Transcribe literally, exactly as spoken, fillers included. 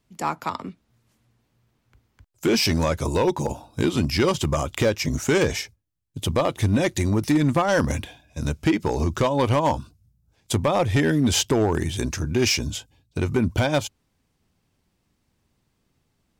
dot com. Fishing like a local isn't just about catching fish. It's about connecting with the environment and the people who call it home. It's about hearing the stories and traditions that have been passed